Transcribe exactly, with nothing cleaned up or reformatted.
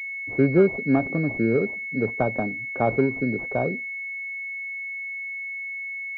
Suyos más conocidos destacan Castles in the Sky,